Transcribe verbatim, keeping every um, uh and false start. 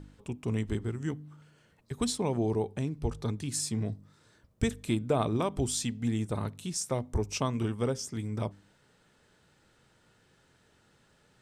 tutto nei pay-per-view. E questo lavoro è importantissimo perché dà la possibilità a chi sta approcciando il wrestling da